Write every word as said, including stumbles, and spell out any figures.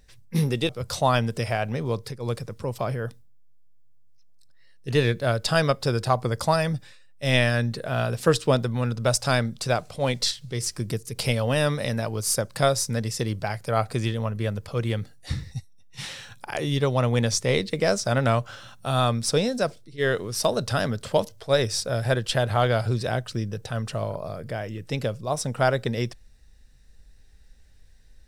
they did a climb that they had. Maybe we'll take a look at the profile here. They did a uh, time up to the top of the climb. And uh, the first one, the one of the best time to that point, basically gets the K O M, and that was Sepp Kuss. And then he said he backed it off because he didn't want to be on the podium. You don't want to win a stage, I guess. I don't know. Um, so he ends up here with solid time, a twelfth place, uh, ahead of Chad Haga, who's actually the time trial uh, guy you'd think of. Lawson Craddock in eighth.